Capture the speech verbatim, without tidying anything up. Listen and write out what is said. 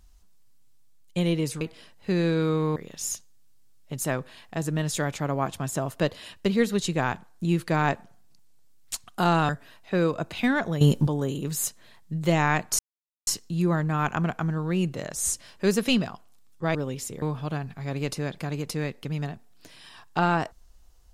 And it is right who is. And so as a minister, I try to watch myself. But but here's what you got. You've got uh, who apparently believes that you are not, I'm going to I'm going to read this, who's a female, right? Really serious. Oh, hold on. I got to get to it. Got to get to it. Give me a minute. Uh,